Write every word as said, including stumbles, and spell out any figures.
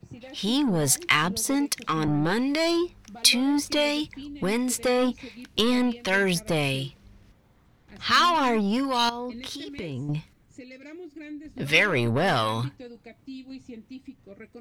He was absent on Monday, Tuesday, Wednesday, and Thursday. How are you all keeping? Very well.